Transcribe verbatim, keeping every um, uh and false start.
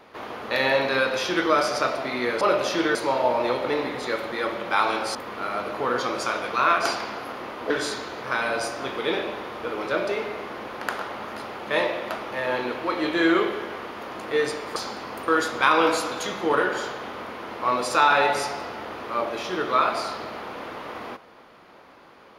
And uh, the shooter glasses have to be, uh, one of the shooters small on the opening because you have to be able to balance uh, the quarters on the side of the glass. Yours has liquid in it, the other one's empty. Okay, and what you do is first balance the two quarters on the sides of the shooter glass.